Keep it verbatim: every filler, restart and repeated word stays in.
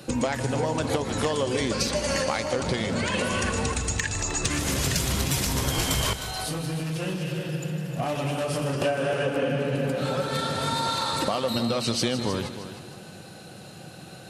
Back in the moment, Coca-Cola leads by thirteen. Pablo Mendoza cien por